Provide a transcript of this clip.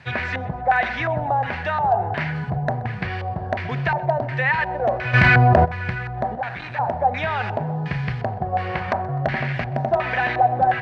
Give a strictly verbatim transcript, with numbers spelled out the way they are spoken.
Hay un montón. Butaca en teatro. La vida cañón. Sombra en la